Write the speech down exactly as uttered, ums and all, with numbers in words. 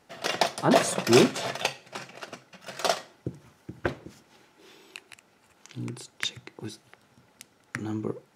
Alles gut. Let's check with number